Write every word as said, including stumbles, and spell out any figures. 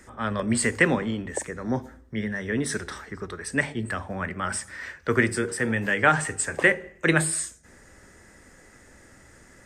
あの、見せてもいいんですけども、見れないようにするということですね。インターホンあります。独立洗面台が設置されております。